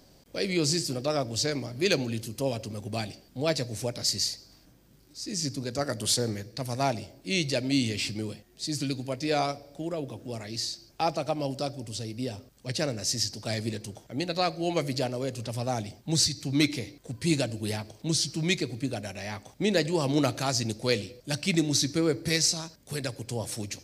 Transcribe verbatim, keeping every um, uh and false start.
Kwa hivyo sisi tunataka kusema vile mlitutoa tumekubali. Mwache kufuata sisi. Sisi tungetaka tuseme tafadhali hii jamii iheshimiwe. Sisi tulikupatia kura ukakuwa rais. Hata kama hutaki kutusaidia, wachana na sisi tukae vile tuko. Mimi nataka kuomba vijana wetu tafadhali, msitumike kupiga ndugu yako. Msitumike kupiga dada yako. Mimi najua hamuna kazi, ni kweli, lakini msipewe pesa kwenda kutoa fujo.